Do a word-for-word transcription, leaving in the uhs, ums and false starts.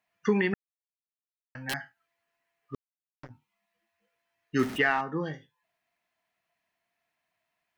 พรุ่งนี้ไม่นะหยุดยาวด้วย